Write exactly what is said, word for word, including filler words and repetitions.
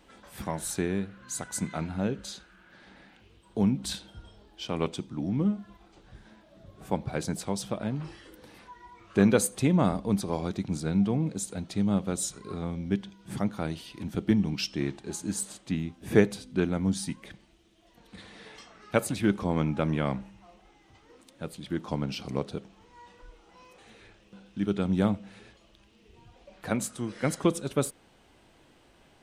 Francais Sachsen-Anhalt und Charlotte Blume vom Peisnitz-Hausverein. Denn das Thema unserer heutigen Sendung ist ein Thema, was äh, mit Frankreich in Verbindung steht. Es ist die Fête de la Musique. Herzlich willkommen, Damien. Herzlich willkommen, Charlotte. Lieber Damien, kannst du ganz kurz etwas